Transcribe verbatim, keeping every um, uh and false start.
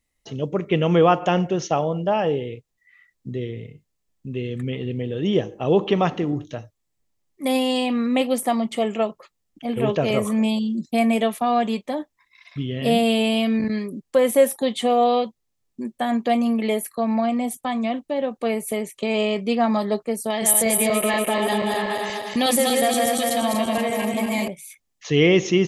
sino porque no me va tanto esa onda de, de, de, me- de melodía. ¿A vos qué más te gusta? Eh, me gusta mucho el rock. El ¿Te gusta rock el es rock? mi género favorito. Bien, Em, pues escucho tanto en inglés como en español, pero pues es que, digamos, lo que Soda Stereo, Rata Blanca, no sé si las has escuchado, me parecen geniales. sí, sí,